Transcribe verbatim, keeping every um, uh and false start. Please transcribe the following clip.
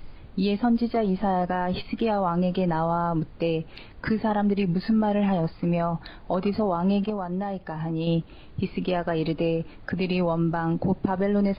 이에 선지자 이사야가 히스기야 왕에게 나와 묻되 그 사람들이 무슨 말을 하였으며 어디서 왕에게 왔나이까 하니 히스기야가 이르되 그들이 원방 곧 바벨론에서